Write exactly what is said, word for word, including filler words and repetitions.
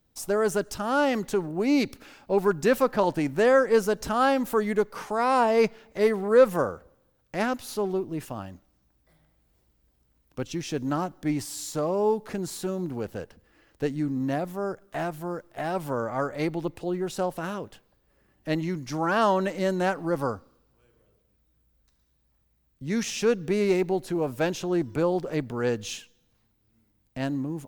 There is a time to weep over difficulty. There is a time for you to cry a river. Absolutely fine. But you should not be so consumed with it that you never, ever, ever are able to pull yourself out. And you drown in that river. You should be able to eventually build a bridge and move